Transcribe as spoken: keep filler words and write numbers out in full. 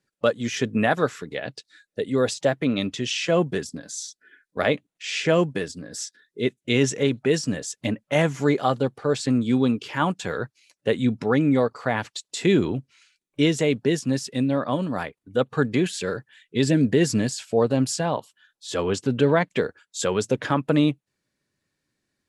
But you should never forget that you are stepping into show business, right? Show business. It is a business, and every other person you encounter that you bring your craft to is a business in their own right. The producer is in business for themselves. So is the director. So is the company